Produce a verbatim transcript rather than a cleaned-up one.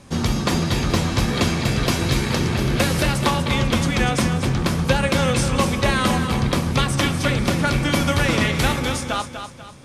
Stop, stop, stop.